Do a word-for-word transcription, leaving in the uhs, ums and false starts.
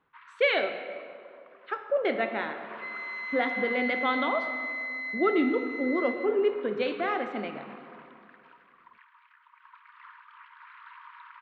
seyo hakkunde Dakar place de l'indépendance woni nokku wuro hollitto jeytaare Sénégal